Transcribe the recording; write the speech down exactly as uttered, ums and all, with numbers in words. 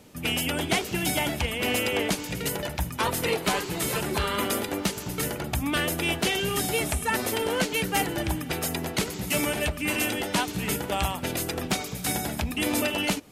iyo yetu yande Afrika du sama mangi delu di sakku di bal jëmale ci réewi Afrika ndimbali